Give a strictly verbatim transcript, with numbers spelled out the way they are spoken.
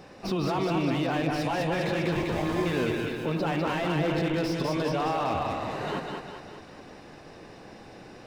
Zusammen wie ein zweihöckriges Kamel und ein einhöckriges Dromedar.